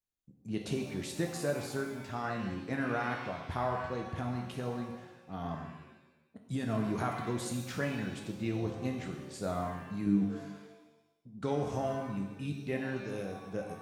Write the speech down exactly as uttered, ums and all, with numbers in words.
you tape your sticks at a certain time, you interact on power play, penalty killing. Um, you know, you have to go see trainers to deal with injuries. Um, you go home, you eat dinner, the, the